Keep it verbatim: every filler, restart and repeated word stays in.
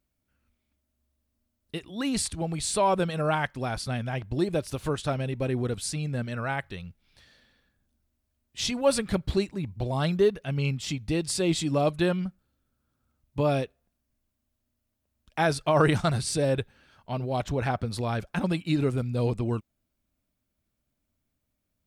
At least when we saw them interact last night, and I believe that's the first time anybody would have seen them interacting, she wasn't completely blinded. I mean, she did say she loved him, but as Ariana said on Watch What Happens Live, I don't think either of them know the word.